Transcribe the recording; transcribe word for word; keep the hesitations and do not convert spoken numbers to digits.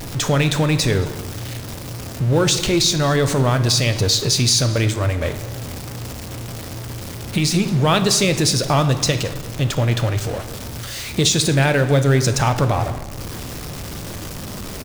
twenty twenty-two. Worst case scenario for Ron DeSantis is he's somebody's running mate. He's, he, Ron DeSantis is on the ticket in twenty twenty-four. It's just a matter of whether he's a top or bottom.